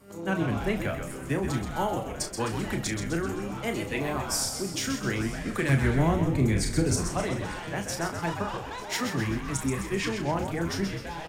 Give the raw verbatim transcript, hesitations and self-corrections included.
Not even think of. They'll do all of it, while you can do literally anything else. With TruGreen, you can have your lawn looking as good as a putting green. That's not hyperbole. TruGreen is the official lawn care treatment.